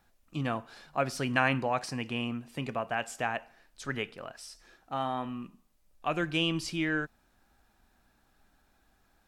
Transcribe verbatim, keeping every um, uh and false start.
You know, obviously nine blocks in a game. Think about that stat. It's ridiculous. Um, other games here.